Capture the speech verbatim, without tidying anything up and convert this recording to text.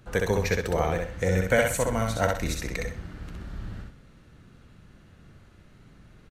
concettuale e le performance artistiche.